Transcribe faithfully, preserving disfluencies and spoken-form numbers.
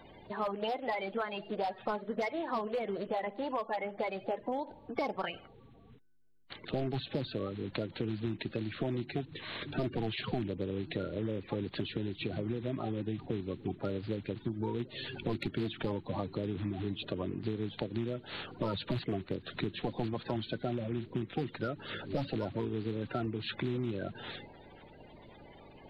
هەولێر لە لێدوانێکیدا سپاسگوزاری هەولێر و ئیدارەکەی بۆ پارێزگاری کەرکووک دەربڕی. وان بەسپاسەوە کاکتۆریزم کە تەلیفۆنی کرد هەم پڕۆشخۆن لەبەرەوەی کە ئەلە فۆی لە چەند شوێنێکی هەولێر هەم ئامادەی خۆی وەکو پارێزگای کەرکووک بۆەوەی ئەوەی کە پێچ بکە وەکو هاوکاری هەموو هێنج تەوان زێرەی تەقدیرە و سپاسمان کرد کە چوە خۆم وەختان شتەکان لە هەولێر کۆنترۆل کرا باسە لە هەوڵ وەزارەکان بەو شکلێ نییە